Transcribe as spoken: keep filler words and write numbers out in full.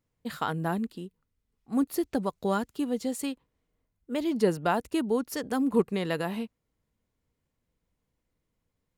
کہ خاندان کی مجھ سے توقعات کی وجہ سے میرے جذبات کے بوجھ سے دم گھٹنے لگا ہے۔